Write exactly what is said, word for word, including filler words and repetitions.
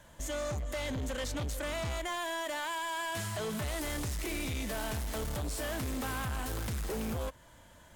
El temps res no ens frenarà. El vent ens crida, el temps se'n va. Un